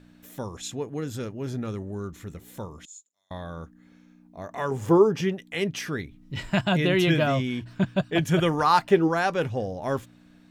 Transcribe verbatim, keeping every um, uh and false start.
first. What what is a what is another word for the first? Our our our virgin entry. There you go. the, into the rock and rabbit hole. Our